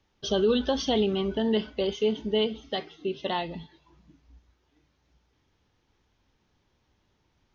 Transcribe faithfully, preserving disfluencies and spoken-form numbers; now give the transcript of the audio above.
Los adultos se alimentan de especies de "Saxifraga".